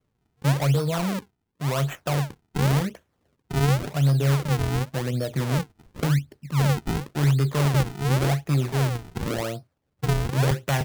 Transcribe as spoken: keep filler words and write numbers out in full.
The other one, what's that meant? Another telling that, you know, it is because React uses the web pack